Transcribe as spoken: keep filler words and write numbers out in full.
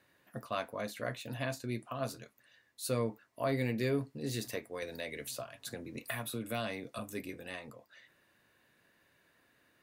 Our clockwise direction has to be positive. So all you're going to do is just take away the negative sign. It's going to be the absolute value of the given angle.